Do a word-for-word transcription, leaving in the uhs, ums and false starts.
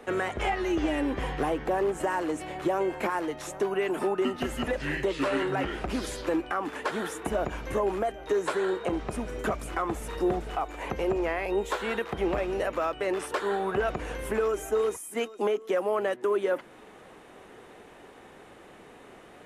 I'm an alien, like Gonzalez, young college student who didn't just flip the game like Houston. I'm used to promethazine and two cups. I'm screwed up, and you ain't shit if you ain't never been screwed up. Flow so sick, make you wanna throw your